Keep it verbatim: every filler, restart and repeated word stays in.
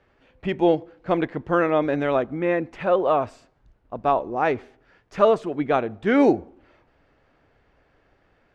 People come to Capernaum and they're like, man, tell us about life. Tell us what we got to do.